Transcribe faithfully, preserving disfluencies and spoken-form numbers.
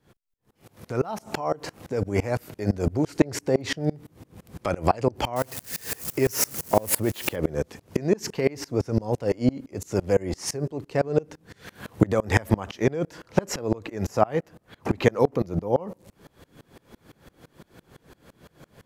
The last part that we have in the boosting station, but a vital part, is our switch cabinet. In this case, with the Malta E, it's a very simple cabinet. We don't have much in it. Let's have a look inside. We can open the door.